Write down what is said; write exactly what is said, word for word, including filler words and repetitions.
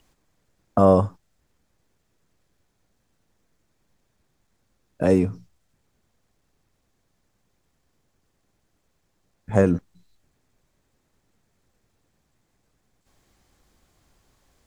اه. ايوه. حلو.